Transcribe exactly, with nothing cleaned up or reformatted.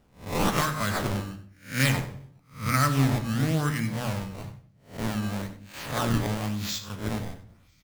I'll start by saying, man, when I was more involved in like trials of football,